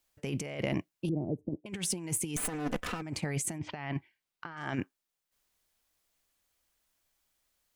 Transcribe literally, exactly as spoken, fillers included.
they did. And, you know, it's been interesting to see some of the commentary since then. Um,